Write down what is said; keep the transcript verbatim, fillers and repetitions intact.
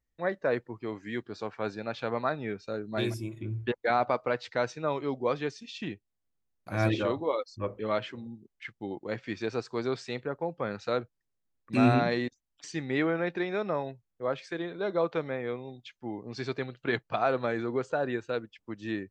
Muay Thai, porque eu vi o pessoal fazendo, achava maneiro, sabe? Sim, Mas sim, sim. pegar pra praticar assim, não, eu gosto de assistir. Ah, Assistir eu legal. gosto. Top. Eu acho, tipo, o U F C, essas coisas eu sempre acompanho, sabe? Uhum. Mas esse meio eu não entrei ainda não. Eu acho que seria legal também. Eu não, tipo, não sei se eu tenho muito preparo, mas eu gostaria, sabe? Tipo, de